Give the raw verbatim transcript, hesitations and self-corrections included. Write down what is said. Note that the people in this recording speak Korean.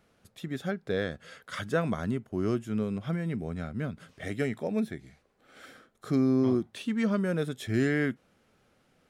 티비 살 때 가장 많이 보여주는 화면이 뭐냐면 배경이 검은색이에요. 그 어. 티비 화면에서 제일